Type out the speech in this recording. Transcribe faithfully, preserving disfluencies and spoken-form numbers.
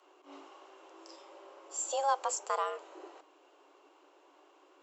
сила пастора